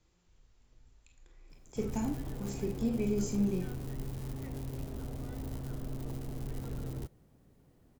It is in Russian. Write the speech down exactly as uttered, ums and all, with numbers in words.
титан после гибели земли